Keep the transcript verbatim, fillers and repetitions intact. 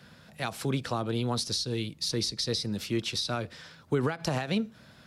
our footy club and he wants to see see success in the future. So we're rapt to have him.